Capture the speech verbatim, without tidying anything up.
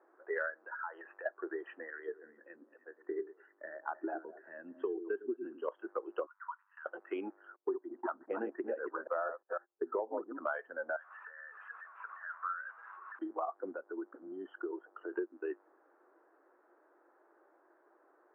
They are in the highest deprivation areas in, in, in the state uh, at level ten. So this was an injustice that was done in twenty seventeen. We've been campaigning together with our, the government came out and announced in September, and this was to be welcomed, that there would be new schools included in the